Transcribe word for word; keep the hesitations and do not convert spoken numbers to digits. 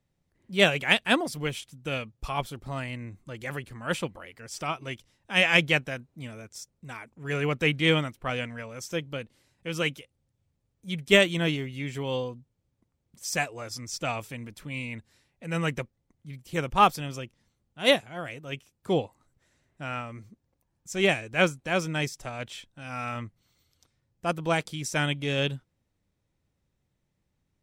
Yeah, like I, I almost wished the Pops were playing like every commercial break or stop. Like I, I get that, you know, that's not really what they do and that's probably unrealistic, but it was like you'd get, you know, your usual set list and stuff in between, and then like the you'd hear the Pops and it was like, oh yeah, all right, like cool. Um, so yeah, that was that was a nice touch. Um, thought the Black Keys sounded good.